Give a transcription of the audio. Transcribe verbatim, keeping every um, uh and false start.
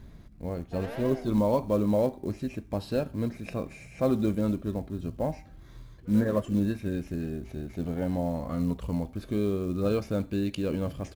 Ouais, car le fait aussi le Maroc, bah le Maroc aussi c'est pas cher, même si ça, ça le devient de plus en plus je pense. Mais la Tunisie c'est c'est- c'est- c'est vraiment un autre monde, puisque d'ailleurs c'est un pays qui a une infrastructure